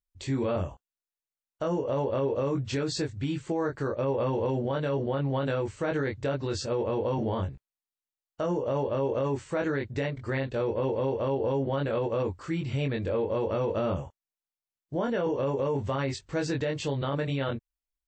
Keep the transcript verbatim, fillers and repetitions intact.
two zero zero zero zero zero Joseph B. Foraker zero zero zero one zero one one zero Frederick Douglass zero zero zero one zero zero zero zero Frederick Dent Grant zero zero zero zero one zero zero Creed Haymond zero zero zero zero one zero zero zero Vice Presidential Nominee on